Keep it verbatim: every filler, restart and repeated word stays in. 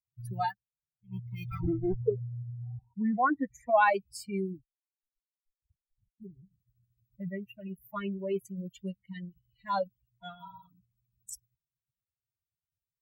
to us. We want to try to you know, eventually find ways in which we can help um,